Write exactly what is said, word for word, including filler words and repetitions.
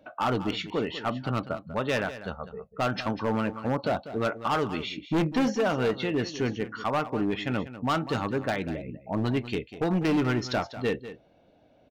আরো বেশি করে সাবধানতা বজায় রাখতে হবে, কারণ সংক্রমণের ক্ষমতা এবার আরো বেশি। নির্দেশ দেওয়া হয়েছে রেস্টুরেন্টের খাবার পরিবেশনেও মানতে হবে গাইডলাইন। অন্যদিকে হোম ডেলিভারি স্টাফদের